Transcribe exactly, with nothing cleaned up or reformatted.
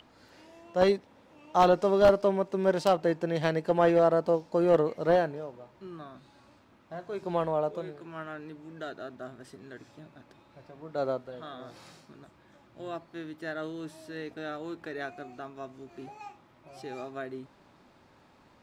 ताई हालत वगैरह तो मतलब मेरे हिसाब से इतनी है नहीं, कमाई वाला तो कोई और रहा नहीं होगा ना, है कोई कमाने वाला तो नहीं? कमाना नहीं, बूढ़ा दादा वैसे लड़कियां का तो। अच्छा बूढ़ा दादा है। हाँ वो आपे बेचारा वो उससे वो करया करदा बाबू की सेवा बाड़ी।